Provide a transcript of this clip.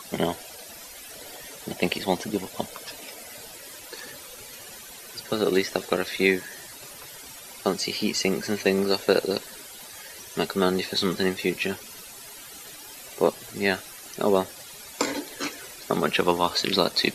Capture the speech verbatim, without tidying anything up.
You know, I think he's one to give up on. I suppose at least I've got a few fancy heat sinks and things off it that might come handy for something in future. But yeah, oh well. It's not much of a loss, it was like two